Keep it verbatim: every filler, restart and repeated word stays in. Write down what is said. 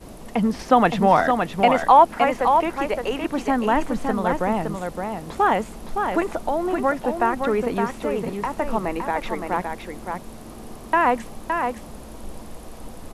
And so much and more. So much more. And it's all priced at fifty to eighty percent less than similar brands. Similar brands. Plus, plus, Quince only Quince works with only factories works that use safe and ethical manufacturing practices. Bags, bags.